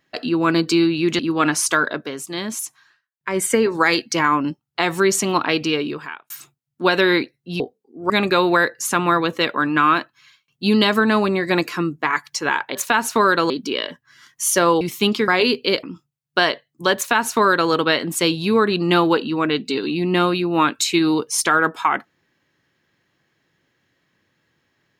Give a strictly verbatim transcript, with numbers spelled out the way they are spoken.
you want to do, you just, you want to start a business, I say write down every single idea you have. Whether you're going to go where somewhere with it or not, you never know when you're going to come back to that. It's fast forward a little idea. So you think you're right, it, but let's fast forward a little bit and say you already know what you want to do. You know you want to start a podcast.